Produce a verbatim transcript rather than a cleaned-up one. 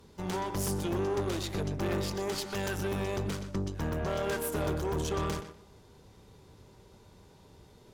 Mobst du, ich kann dich nicht mehr sehen. Mein letzter Gruß schon